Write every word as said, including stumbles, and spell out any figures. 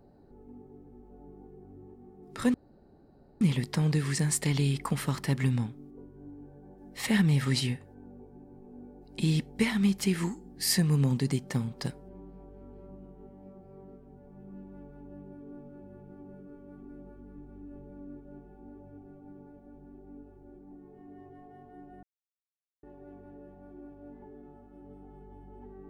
Prenez le temps de vous installer confortablement. Fermez vos yeux et permettez-vous ce moment de détente.